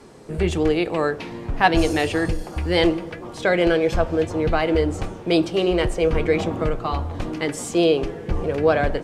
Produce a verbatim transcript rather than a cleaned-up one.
visually or having it measured, then start in on your supplements and your vitamins, maintaining that same hydration protocol and seeing, you know, what are the